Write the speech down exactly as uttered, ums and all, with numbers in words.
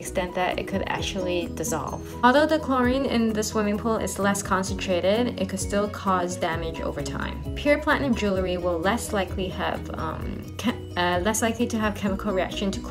extent that it could actually dissolve. Although the chlorine in the swimming pool is less concentrated, it could still cause damage over time. Pure platinum jewelry will less likely have um, uh, less likely to have chemical reaction to